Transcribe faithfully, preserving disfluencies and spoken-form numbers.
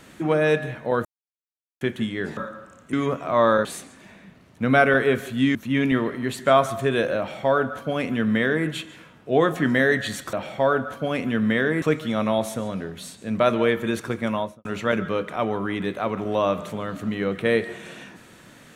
wed or fifty years. You are, no matter if you, if you and your, your spouse have hit a, a hard point in your marriage, or if your marriage is a hard point in your marriage, clicking on all cylinders. And by the way, if it is clicking on all cylinders, write a book. I will read it. I would love to learn from you, okay?